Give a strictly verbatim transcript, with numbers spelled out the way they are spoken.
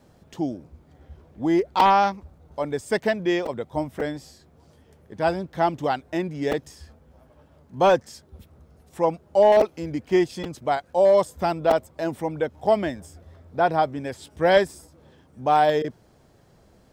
two. We are on the second day of the conference. It hasn't come to an end yet, but from all indications, by all standards, and from the comments that have been expressed by